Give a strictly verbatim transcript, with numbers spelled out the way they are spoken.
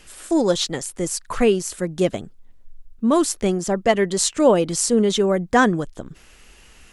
Foolishness, this craze for giving. Most things are better destroyed as soon as you are done with them.